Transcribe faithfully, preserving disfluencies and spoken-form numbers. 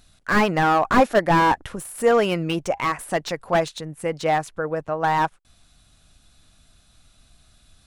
I know, I forgot. 'Twas silly in me to ask such a question, said Jasper with a laugh.